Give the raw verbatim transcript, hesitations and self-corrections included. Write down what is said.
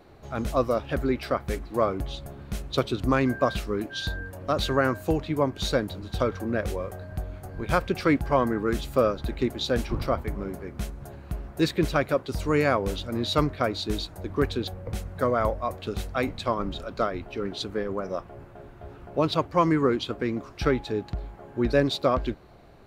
and other heavily trafficked roads, such as main bus routes. That's around forty-one percent of the total network. We have to treat primary routes first to keep essential traffic moving. This can take up to three hours, and in some cases the gritters go out up to eight times a day during severe weather. Once our primary routes have been treated, we then start to